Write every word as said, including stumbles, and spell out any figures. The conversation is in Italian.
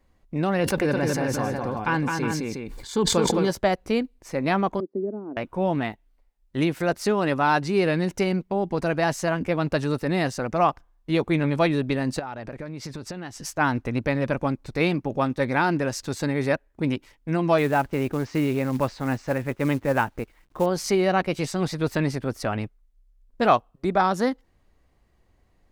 Non è detto che debba essere solito, anzi, anzi sotto alcuni aspetti, se andiamo a considerare come l'inflazione va a agire nel tempo, potrebbe essere anche vantaggioso tenerselo, però io qui non mi voglio sbilanciare perché ogni situazione è a sé stante, dipende per quanto tempo, quanto è grande la situazione che c'è, quindi non voglio darti dei consigli che non possono essere effettivamente adatti. Considera che ci sono situazioni e situazioni, però di base